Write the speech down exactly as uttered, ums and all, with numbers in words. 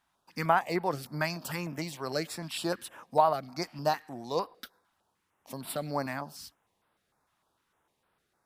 Am I able to maintain these relationships while I'm getting that look from someone else?